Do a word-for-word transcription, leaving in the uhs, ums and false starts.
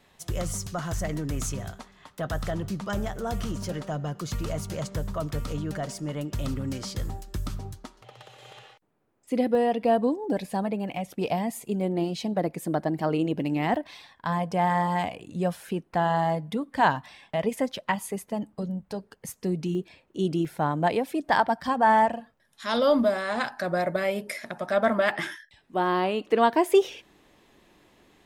S B S Bahasa Indonesia. Dapatkan lebih banyak lagi cerita bagus di sbs.com.au garis miring Indonesian. Sudah bergabung bersama dengan S B S Indonesian pada kesempatan kali ini pendengar. Ada Yovita Duka, Research Assistant untuk studi I D I F A. Mbak Yovita, apa kabar? Halo Mbak, kabar baik. Apa kabar Mbak? Baik, terima kasih